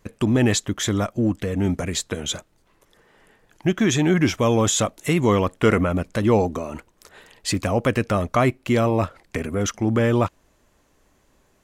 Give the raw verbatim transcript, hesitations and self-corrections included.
menestyksellä uuteen ympäristöönsä. Nykyisin Yhdysvalloissa ei voi olla törmäämättä joogaan. Sitä opetetaan kaikkialla, terveysklubeilla,